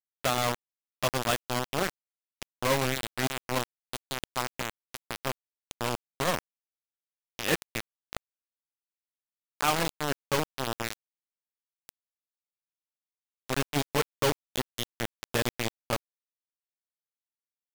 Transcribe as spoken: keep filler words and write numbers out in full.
style of a lifelong learner. Growing, reading, growing, growing. How is your social life? What is what social is dedicated to?